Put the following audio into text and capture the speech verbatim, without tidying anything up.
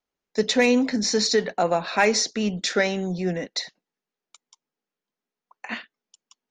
The train consisted of a high-speed train unit.